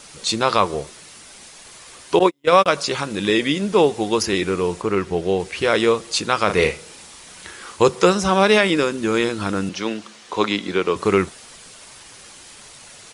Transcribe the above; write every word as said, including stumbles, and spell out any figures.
지나가고 또 이와 같이 한 레위인도 그곳에 이르러 그를 보고 피하여 지나가되 어떤 사마리아인은 여행하는 중 거기 이르러 그를